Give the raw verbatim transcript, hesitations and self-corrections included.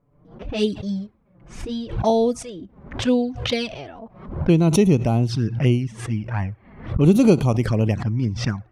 K E C O Z 猪 J L。对，那这题的答案是 A C I。我觉得这个考题考了两个面向，